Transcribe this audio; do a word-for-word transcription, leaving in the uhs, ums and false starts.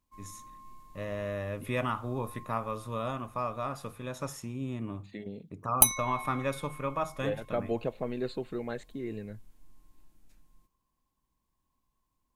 é, via na rua, ficava zoando, falava, ah, seu filho é assassino Sim. e tal. Então a família sofreu E aí bastante acabou também. que a família sofreu mais que ele, né?